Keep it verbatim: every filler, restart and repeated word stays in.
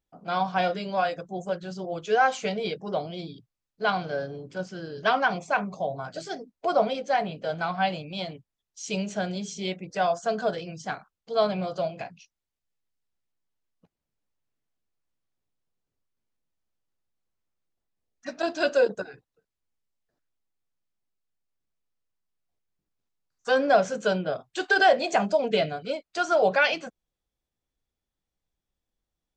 然后还有另外一个部分，就是我觉得它旋律也不容易让人就是朗朗上口嘛，就是不容易在你的脑海里面形成一些比较深刻的印象。不知道你有没有这种感觉？对对对对，真的是真的，就对对，你讲重点了，你就是我刚刚一直